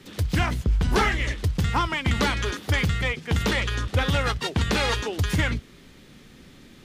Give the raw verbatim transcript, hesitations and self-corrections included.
Just bring it! How many rappers think they could spit that lyrical, lyrical Tim